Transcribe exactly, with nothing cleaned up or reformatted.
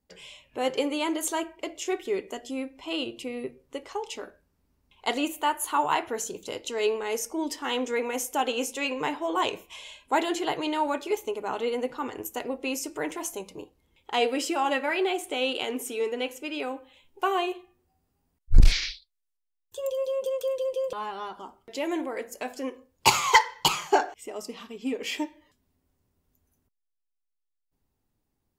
But in the end, it's like a tribute that you pay to the culture. At least that's how I perceived it during my school time, during my studies, during my whole life. Why don't you let me know what you think about it in the comments? That would be super interesting to me. I wish you all a very nice day and see you in the next video. Bye! Ding, ding, ding, ding, ding, ding, ding. German words often... Ich sehe aus wie Harry Hirsch.